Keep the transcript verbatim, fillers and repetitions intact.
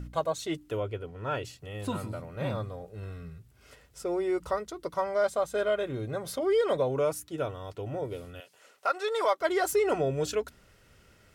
正しいってわけでもないしね。そうそうなんだろうね、うん、あのうんそういうかんちょっと考えさせられる。でもそういうのが俺は好きだなと思うけどね。単純に分かりやすいのも面白く